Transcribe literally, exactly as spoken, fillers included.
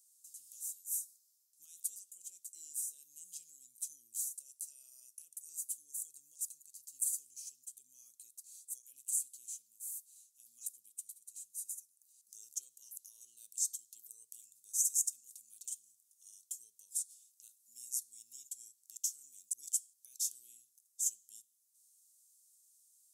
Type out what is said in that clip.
city buses. My other project is an engineering tools that uh, help us to offer the most competitive solution to the market for electrification of uh, mass public transportation system. The job of our lab is to developing the system optimization uh, toolbox. That means we need to determine which battery should be